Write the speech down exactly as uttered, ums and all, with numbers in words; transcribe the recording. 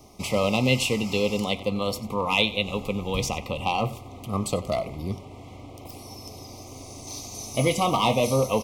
intro, and I made sure to do it in like the most bright and open voice I could have. I'm so proud of you. Every time I've ever opened